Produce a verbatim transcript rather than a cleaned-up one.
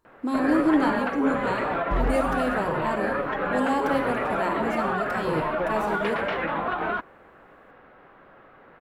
मानो होननानै बुङोब्ला उबेर ड्राइभार आरो अला ड्राइभारफोरा मोजांबो थायो, गाज्रिबो